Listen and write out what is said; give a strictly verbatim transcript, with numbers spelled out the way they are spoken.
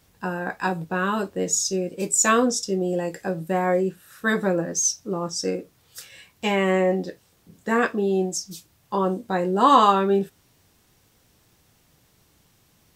uh, about this suit, it sounds to me like a very frivolous lawsuit. And that means on by law, I mean,